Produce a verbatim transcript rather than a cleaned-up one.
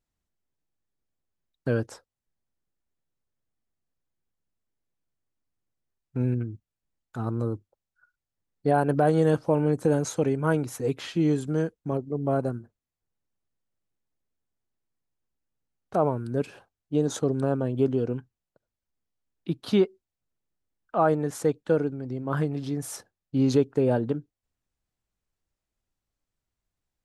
Evet. Hmm, anladım. Yani ben yine formaliteden sorayım. Hangisi? Ekşi yüz mü? Magnum badem mi? Tamamdır. Yeni sorumla hemen geliyorum. İki aynı sektör mü diyeyim? Aynı cins yiyecekle geldim.